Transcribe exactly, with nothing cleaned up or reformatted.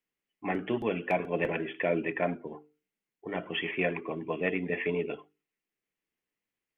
Mantuvo el cargo de mariscal de campo, una posición con poder indefinido.